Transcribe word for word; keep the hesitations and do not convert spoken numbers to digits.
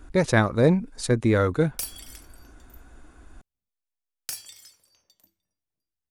"Get out then," said the ogre.